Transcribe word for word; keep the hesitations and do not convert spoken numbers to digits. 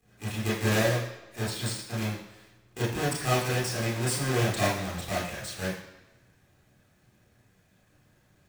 if you get good at it, it's just, I mean, it builds confidence. I mean, listen to what I'm talking on this podcast, right?